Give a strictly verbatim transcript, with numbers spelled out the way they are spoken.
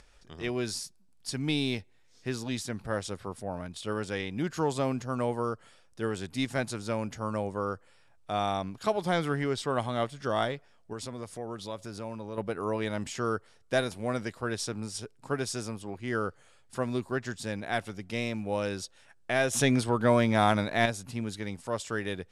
Mm-hmm. It was, to me, his least impressive performance. There was a neutral zone turnover. There was a defensive zone turnover. Um, a couple times where he was sort of hung out to dry, where some of the forwards left the zone a little bit early, and I'm sure that is one of the criticisms criticisms we'll hear from Luke Richardson after the game was, as things were going on and as the team was getting frustrated,